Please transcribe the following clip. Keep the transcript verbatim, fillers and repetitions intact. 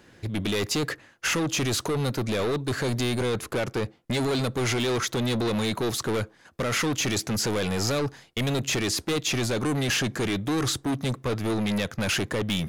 библиотек, шел через комнаты для отдыха, где играют в карты, невольно пожалел, что не было Маяковского, прошел через танцевальный зал, и минут через пять через огромнейший коридор спутник подвел меня к нашей кабине.